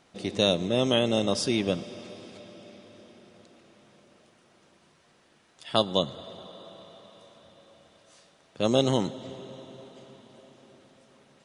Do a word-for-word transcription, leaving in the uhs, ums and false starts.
كتاب. ما معنى نصيبا؟ حظا. فمن هم؟